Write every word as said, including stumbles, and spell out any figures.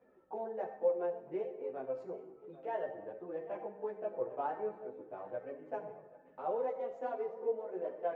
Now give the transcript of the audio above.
con las formas de evaluación, y cada asignatura está compuesta por varios resultados de aprendizaje. Ahora ya sabes cómo redactar